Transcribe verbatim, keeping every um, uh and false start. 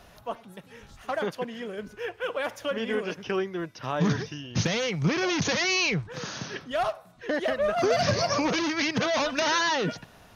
Fuck, how do I have twenty elims? Wait, I have twenty elims. Just killing their entire team. Same, literally same! Yup! Yeah, no. What do you mean, no, I'm not?